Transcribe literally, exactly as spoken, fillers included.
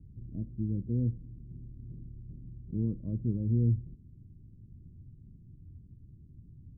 Actually right there. Short archer right here.